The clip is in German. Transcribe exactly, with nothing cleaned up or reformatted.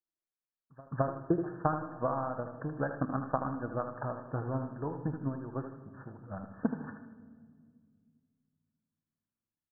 Was ich fand, war, dass du gleich von Anfang an gesagt hast, da sollen bloß nicht nur Juristen zuhören.